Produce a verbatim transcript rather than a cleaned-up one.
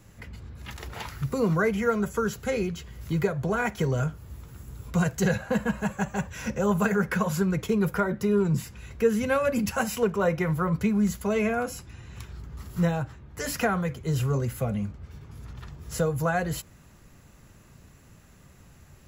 Boom, right here on the first page, you've got Blackula, but uh, Elvira calls him the king of cartoons, because you know what? He does look like him from Pee-wee's Playhouse. Now, this comic is really funny. So Vlad is